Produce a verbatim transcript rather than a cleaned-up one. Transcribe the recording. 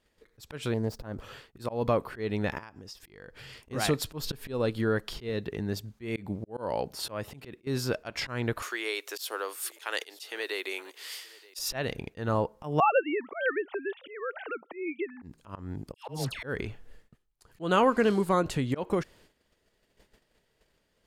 especially in this time, is all about creating the atmosphere. And right. so it's supposed to feel like you're a kid in this big world. So I think it is a, trying to create this sort of kind of intimidating setting. And a, a lot of the environments in this game are kind of big and um, a little scary. Well, now we're going to move on to Yoko.